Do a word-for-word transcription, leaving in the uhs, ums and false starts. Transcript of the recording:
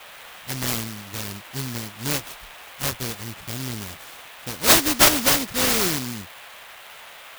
and then, then in the midst of their uncleanliness. So everybody's unclean!